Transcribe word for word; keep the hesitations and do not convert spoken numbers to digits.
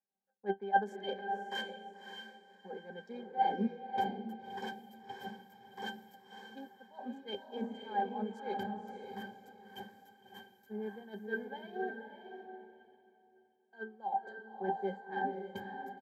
with the other sticks. What you're going to do then, keep the bottom stick in time on two. So you're going to delay a lot with this hand.